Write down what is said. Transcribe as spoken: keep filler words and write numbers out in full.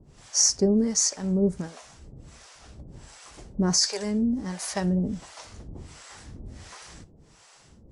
stillness and movement, masculine and feminine,